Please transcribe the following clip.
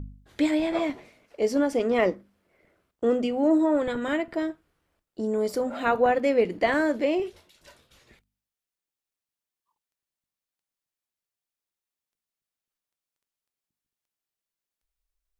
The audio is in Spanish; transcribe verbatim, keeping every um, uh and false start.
Vea, vea, vea. Es una señal. Un dibujo, una marca. Y no es un jaguar de verdad, ¿ve?